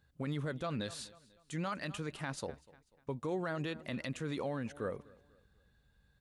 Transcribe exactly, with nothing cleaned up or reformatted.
When you have done this, do not enter the castle, but go round it and enter the orange grove.